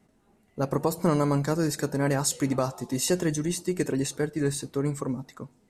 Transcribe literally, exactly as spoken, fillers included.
La proposta non ha mancato di scatenare aspri dibattiti sia tra i giuristi che tra gli esperti del settore informatico.